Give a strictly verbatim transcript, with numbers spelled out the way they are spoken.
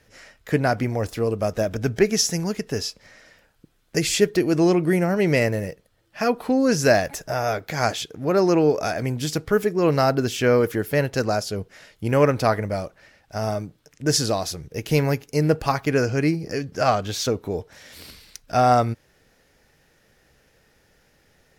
Could not be more thrilled about that. But the biggest thing, look at this. They shipped it with a little green army man in it. How cool is that? Uh, gosh, what a little, I mean, just a perfect little nod to the show. If you're a fan of Ted Lasso, you know what I'm talking about. Um, this is awesome. It came like in the pocket of the hoodie. It, oh, just so cool. Um,